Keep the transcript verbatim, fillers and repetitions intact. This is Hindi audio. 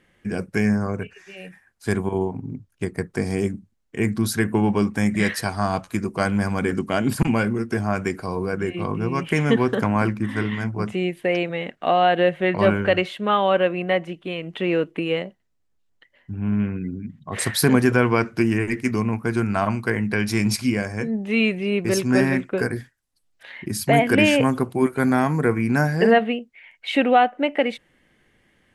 जाते हैं, और जी जी। फिर वो क्या कहते हैं, एक एक दूसरे को वो बोलते हैं कि अच्छा हाँ आपकी दुकान में हमारी दुकान में, हमारे बोलते हैं हाँ देखा होगा जी देखा होगा। जी। वाकई में बहुत कमाल की फिल्म है, बहुत। जी सही में। और फिर जब और करिश्मा और रवीना जी की एंट्री होती है। हम्म और सबसे मजेदार बात तो ये है कि दोनों का जो नाम का इंटरचेंज किया है। जी जी बिल्कुल इसमें बिल्कुल। कर इसमें पहले करिश्मा कपूर का नाम रवीना है। रवि, शुरुआत में करिश्मा